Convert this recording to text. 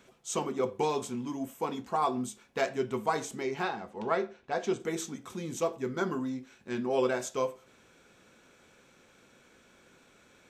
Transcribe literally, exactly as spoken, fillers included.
some of your bugs and little funny problems that your device may have, all right? That just basically cleans up your memory and all of that stuff.